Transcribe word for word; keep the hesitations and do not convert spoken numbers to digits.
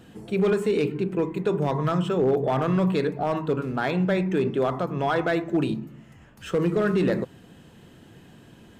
কি বলেছে, একটি প্রকৃত ভগ্নাংশ ও অনন্যকের অন্তর নাইন বাই টোয়েন্টি অর্থাৎ নয় বাই কুড়ি। সমীকরণটি লেখো।